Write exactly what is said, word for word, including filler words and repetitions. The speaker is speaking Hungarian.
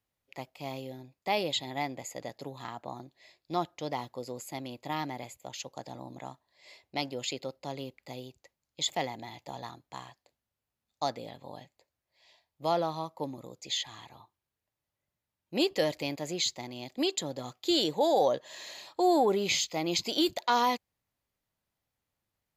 Tekkel jön, teljesen rendbeszedett ruhában, nagy csodálkozó szemét rámeresztve a sokadalomra, meggyorsította a lépteit, és felemelte a lámpát. Adél volt. Valaha Komoróci Sára. Mi történt az Istenért? Micsoda? Ki? Hol? Úristen, és ti itt állt?